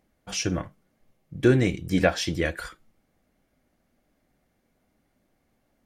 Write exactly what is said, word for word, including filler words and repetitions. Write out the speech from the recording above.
Parchemin. Donnez, dit l'archidiacre.